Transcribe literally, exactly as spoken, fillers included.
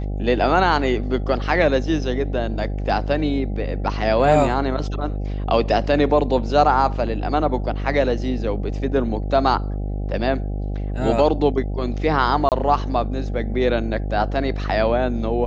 للأمانة يعني بتكون حاجة لذيذة جدا إنك تعتني ب- بحيوان اه. يعني مثلا، أو تعتني برضه بزرعة. فللأمانة بتكون حاجة لذيذة وبتفيد المجتمع. تمام. اه. وبرضه بيكون فيها عمل رحمة بنسبة كبيرة إنك تعتني بحيوان هو